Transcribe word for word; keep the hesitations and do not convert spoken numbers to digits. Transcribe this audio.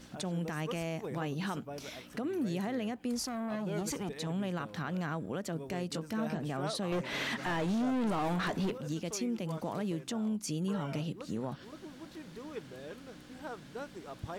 重大嘅遺憾。咁而喺另一邊廂咧，以色列總理納坦雅胡咧就繼續加強游說誒伊朗核協議嘅簽訂國咧要終止呢項嘅協議。